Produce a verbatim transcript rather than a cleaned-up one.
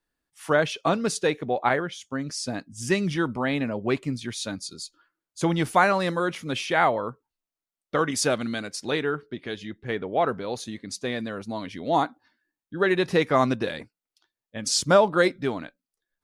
fresh, unmistakable Irish Spring scent zings your brain and awakens your senses. So when you finally emerge from the shower thirty-seven minutes later, because you pay the water bill so you can stay in there as long as you want, you're ready to take on the day and smell great doing it.